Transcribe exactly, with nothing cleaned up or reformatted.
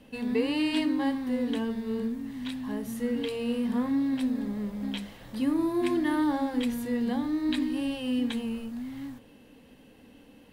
बेमतलब हंस ले हम, क्यों ना इस लम्हे